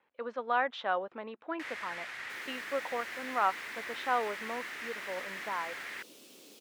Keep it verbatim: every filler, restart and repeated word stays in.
It was a large shell with many points upon it. These were coarse and rough, but the shell was most beautiful inside.